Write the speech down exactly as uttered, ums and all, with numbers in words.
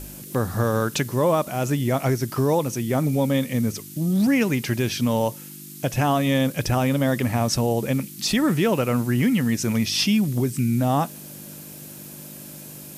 for her to grow up as a young, as a girl and as a young woman in this really traditional Italian, Italian-American household. And she revealed that on Reunion recently, she was not